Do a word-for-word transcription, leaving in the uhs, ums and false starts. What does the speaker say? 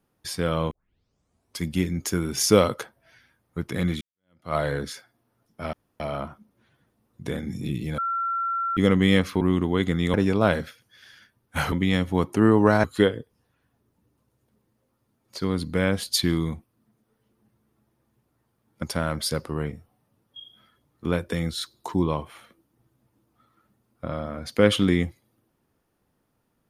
yourself to get into the suck with the energy vampires, uh, uh, then, you know, you're going to be in for a rude awakening. You're going to your life. You'll be in for a thrill ride. Okay. So it's best to sometimes separate, let things cool off, uh, especially